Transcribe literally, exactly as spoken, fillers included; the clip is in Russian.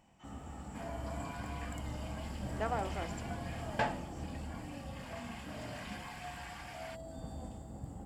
Давай, ужастик.